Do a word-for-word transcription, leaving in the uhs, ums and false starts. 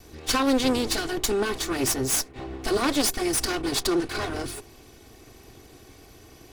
challenging each other to match races, the largest they established on the Curragh